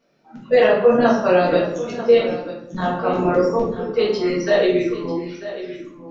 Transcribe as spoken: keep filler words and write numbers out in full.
kubera ko nta faranga dufite, nta kamaro ko gutegereza ibiruhuko